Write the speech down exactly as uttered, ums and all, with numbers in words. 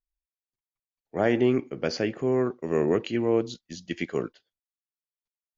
Riding a bicycle over rocky roads is difficult.